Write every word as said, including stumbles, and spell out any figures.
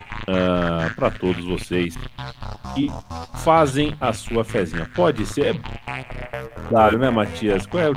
uh, para todos vocês que fazem a sua fezinha. Pode ser? Claro, né, Matias? Qual é o